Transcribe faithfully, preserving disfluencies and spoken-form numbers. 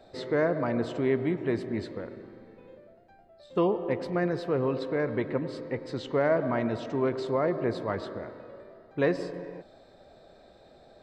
square minus two a b plus b square. So x minus y whole square becomes x square minus two x y plus y square plus